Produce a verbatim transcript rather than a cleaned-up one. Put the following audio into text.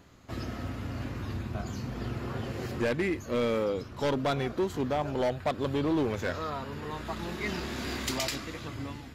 Nah. Jadi eh, korban itu sudah melompat lebih dulu, Mas ya? Uh, melompat mungkin dua detik sebelum